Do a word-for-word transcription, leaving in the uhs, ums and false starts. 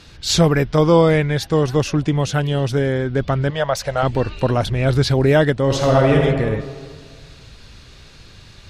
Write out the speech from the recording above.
sobre todo en estos dos últimos años de, de pandemia, más que nada por, por las medidas de seguridad, que todo salga bien y que